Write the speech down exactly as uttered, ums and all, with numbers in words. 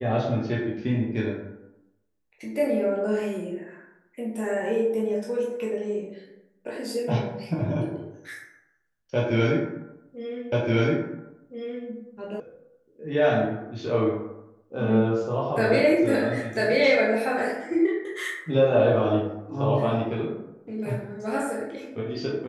يا عشمة شافك فين كده؟ في الدنيا والله. انت ايه الدنيا طولت كده ليه؟ تروح الجيم ولا ايه؟ خدت بالك؟ امم خدت بالك؟ امم عضل. يعني مش قوي. أه امم الصراحة طبيعي بدأت ط- أنزل جيم. طبيعي ولا حقن؟ لا لا، عيب عليك، تعرف عني كده. لا لا بهزر اكيد. ماليش